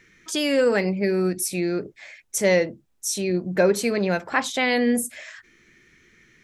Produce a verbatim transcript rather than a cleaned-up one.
to and who to to to go to when you have questions.